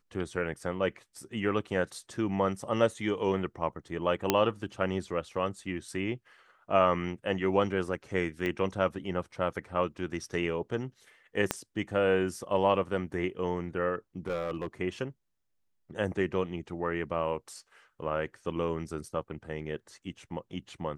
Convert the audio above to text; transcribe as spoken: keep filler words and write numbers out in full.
to a certain extent. Like you're looking at two months, unless you own the property. Like a lot of the Chinese restaurants you see, um, and your wonder is like, hey, they don't have enough traffic. How do they stay open? It's because a lot of them, they own their the location, and they don't need to worry about like the loans and stuff and paying it each each month.